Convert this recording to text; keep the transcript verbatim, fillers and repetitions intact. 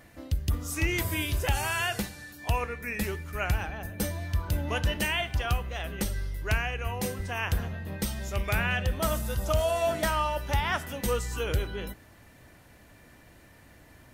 C B time ought to be a crime, but tonight y'all got it right on time. Somebody must have told y'all pastor was serving